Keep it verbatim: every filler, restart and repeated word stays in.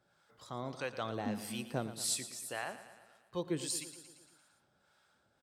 prendre dans la vie comme succès pour que je suis